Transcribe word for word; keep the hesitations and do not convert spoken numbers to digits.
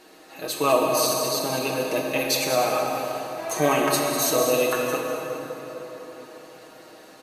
as well. It's, it's going to give it that extra point so that it can put